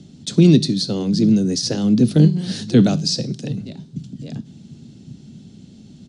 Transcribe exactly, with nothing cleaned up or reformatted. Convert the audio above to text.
between the two songs, even though they sound different, mm-hmm. they're about the same thing. Yeah, yeah.